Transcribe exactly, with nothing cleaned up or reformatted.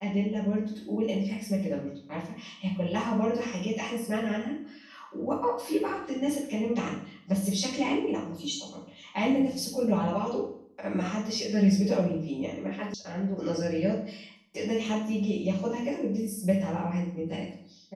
أدلة برضه تقول إن في حاجة اسمها كده برضه، عارفة، هي كلّها برضه حاجات إحنا سمعنا عنها، وآه في بعض الناس اتكلّمت عنها، بس بشكل علمي لأ ما فيش طبعًا، علم النفس كلّه على بعضه ما حدّش يقدر يثبته أو ينفيه، يعني ما حدّش عنده نظريات تقدري حد ييجي ياخدها كده ويبتدي يثبتها بقى واحد، اتنين، تلاتة